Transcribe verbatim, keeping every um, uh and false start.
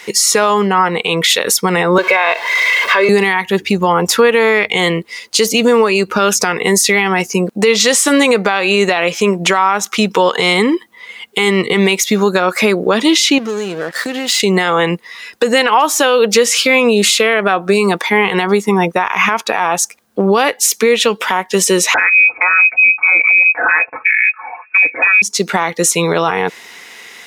so non-anxious when I look at how you interact with people on Twitter and just even what you post on Instagram. I think there's just something about you that I think draws people in. And it makes people go, okay, what does she believe or who does she know? And but then also just hearing you share about being a parent and everything like that, I have to ask, what spiritual practices have to practicing reliance?